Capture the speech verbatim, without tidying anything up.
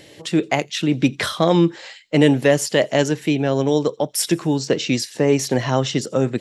to actually become an investor as a female and all the obstacles that she's faced and how she's overcome